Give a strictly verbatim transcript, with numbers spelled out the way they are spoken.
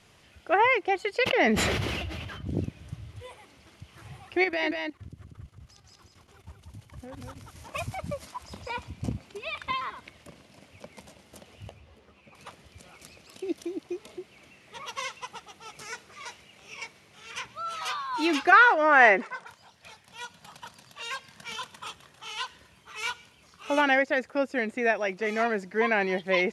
Go ahead, catch the chickens. Come here, Ben. Ben. You got one. Hold on, I wish I was closer and see that like ginormous grin on your face.